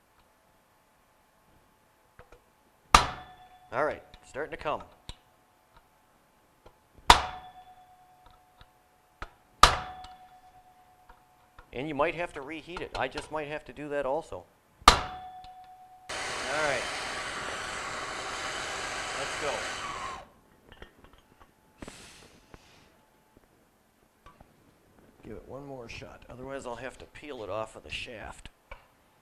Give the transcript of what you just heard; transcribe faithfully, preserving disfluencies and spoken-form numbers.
All right, starting to come. And you might have to reheat it. I just might have to do that also. All right. Let's go. Give it one more shot. Otherwise, I'll have to peel it off of the shaft.